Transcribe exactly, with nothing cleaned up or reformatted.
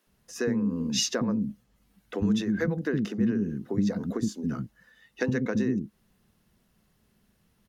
시장은 도무지 회복될 기미를 보이지 않고 있습니다. 현재까지